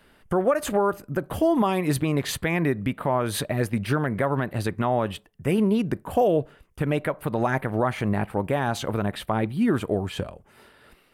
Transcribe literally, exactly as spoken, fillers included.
For what it's worth, the coal mine is being expanded because, as the German government has acknowledged, they need the coal to make up for the lack of Russian natural gas over the next five years or so.